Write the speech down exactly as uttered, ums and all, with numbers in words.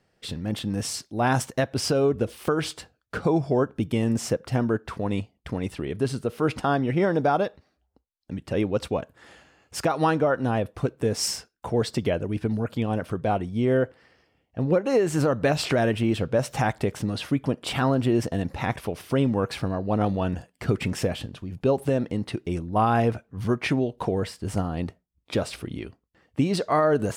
I mentioned this last episode. The first cohort begins September twenty twenty-three. If this is the first time you're hearing about it, let me tell you what's what. Scott Weingart and I have put this course together. We've been working on it for about a year. And what it is, is our best strategies, our best tactics, the most frequent challenges, and impactful frameworks from our one-on-one coaching sessions. We've built them into a live virtual course designed just for you. These are the